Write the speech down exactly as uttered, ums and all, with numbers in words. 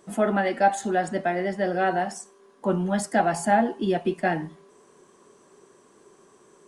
En forma de cápsulas de paredes delgadas, con muesca basal y apical.